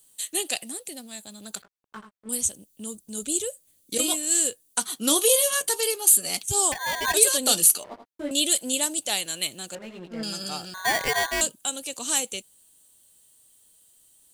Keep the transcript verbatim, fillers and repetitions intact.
なんかなんて名前かな、なんかあ思い出した、の伸びるっていう、あ伸びるは食べれますね。そう。ちょっとったんですか。ニルニラみたいなね、なんかネギみたいななんかあの結構生えて